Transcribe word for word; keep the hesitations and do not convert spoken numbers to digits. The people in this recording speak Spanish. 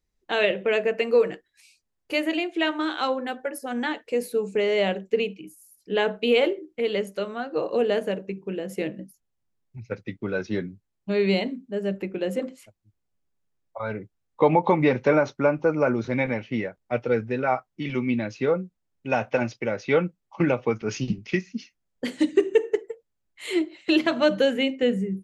A ver, por acá tengo una. ¿Qué se le inflama a una persona que sufre de artritis? ¿La piel, el estómago o las articulaciones? Las articulaciones. Muy bien, las articulaciones. A ver, ¿cómo convierten las plantas la luz en energía? ¿A través de la iluminación, la transpiración o la fotosíntesis? La fotosíntesis.